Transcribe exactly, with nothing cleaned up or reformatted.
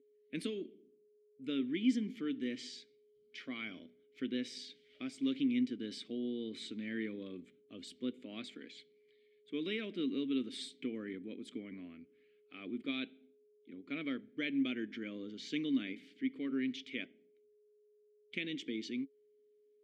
And so the reason for this trial, for this, us looking into this whole scenario of, of split phosphorus. So I'll lay out a little bit of the story of what was going on. Uh, we've got, you know, kind of our bread and butter drill is a single knife, three-quarter inch tip, ten inch spacing.